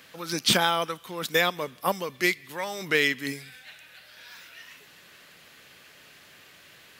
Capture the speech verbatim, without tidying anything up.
I was a child, of course. Now I'm a, I'm a big grown baby.